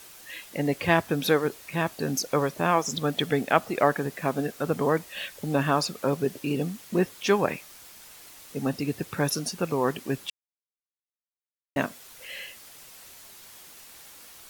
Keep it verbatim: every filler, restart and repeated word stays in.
And the captains over, captains over thousands went to bring up the ark of the covenant of the Lord from the house of Obed-Edom with joy. They went to get the presence of the Lord with joy. Now,